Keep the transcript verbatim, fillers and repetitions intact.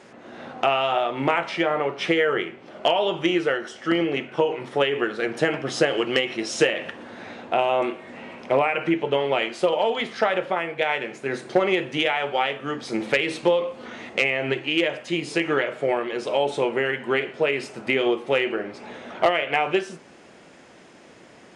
uh, Macchiato Cherry. All of these are extremely potent flavors, and ten percent would make you sick. Um, a lot of people don't like. So always try to find guidance. There's plenty of D I Y groups in Facebook, and the E F T cigarette forum is also a very great place to deal with flavorings. Alright, now this is